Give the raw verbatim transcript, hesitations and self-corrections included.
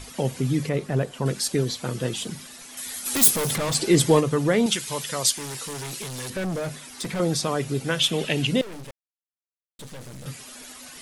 of the U K Electronic Skills Foundation. This podcast is one of a range of podcasts we're recording in November to coincide with National Engineering Day of November.